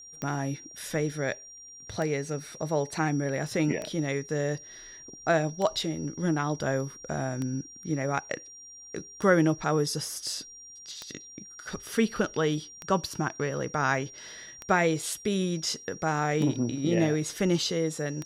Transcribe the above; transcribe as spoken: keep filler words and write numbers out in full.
my favourite players of, of all time, really. I think, yeah. you know, the uh, watching Ronaldo, um, you know, I, growing up, I was just frequently gobsmacked, really, by by his speed, by, mm-hmm, you yeah. know, his finishes, and